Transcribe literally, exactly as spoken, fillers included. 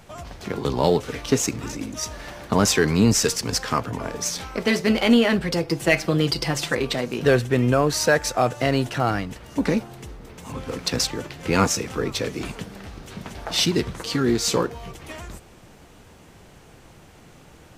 You're a little old for the kissing disease, unless your immune system is compromised. If there's been any unprotected sex, we'll need to test for H I V. There's been no sex of any kind. Okay. I'll go test your fiancée for H I V. Is she the curious sort?